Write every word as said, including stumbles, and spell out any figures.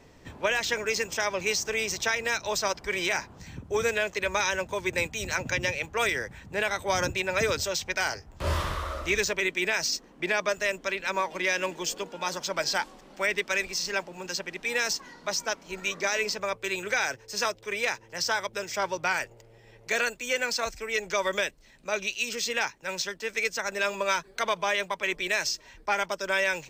Wala siyang recent travel history sa China o South Korea. Una na lang tinamaan ng COVID nineteen ang kanyang employer na naka-quarantine na ngayon sa ospital. Dito sa Pilipinas, binabantayan pa rin ang mga Koreanong gustong pumasok sa bansa. Pwede pa rin kasi silang pumunta sa Pilipinas basta't hindi galing sa mga piling lugar sa South Korea na sakop ng travel ban. Garantiya ng South Korean government, mag-i-issue sila ng certificate sa kanilang mga kababayang pa Pilipinas para patunayang